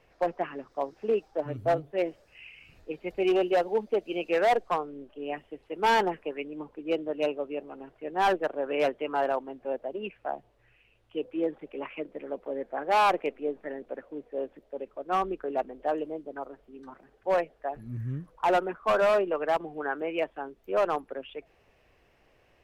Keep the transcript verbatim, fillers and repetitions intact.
expuestas a los conflictos. Uh-huh. Entonces, este, este nivel de angustia tiene que ver con que hace semanas que venimos pidiéndole al gobierno nacional que revea el tema del aumento de tarifas, que piense que la gente no lo puede pagar, que piense en el perjuicio del sector económico, y lamentablemente no recibimos respuestas. Uh-huh. A lo mejor hoy logramos una media sanción a un proyecto